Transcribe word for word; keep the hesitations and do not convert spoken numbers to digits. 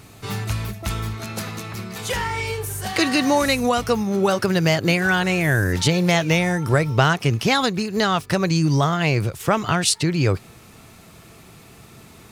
Good, good morning. Welcome, welcome to Matt and Air on Air. Jane Matt and Air, Greg Bach, and Calvin Butenhoff coming to you live from our studio